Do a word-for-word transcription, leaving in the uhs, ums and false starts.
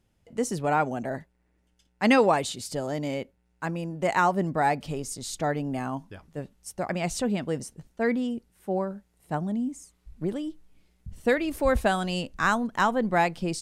This is what I wonder. I know why she's still in it. I mean, the Alvin Bragg case is starting now. Yeah. The, I mean, I still can't believe it's thirty-four felonies. Really? thirty-four felony Al, Alvin Bragg case